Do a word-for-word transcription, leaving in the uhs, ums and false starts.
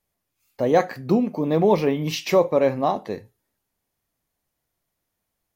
Та як думку не може ніщо перегнати